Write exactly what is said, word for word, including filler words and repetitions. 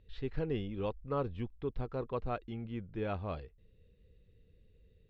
সেখানেই রত্নার যুক্ত থাকার কথা ঈঙ্গিত দেয়া হয়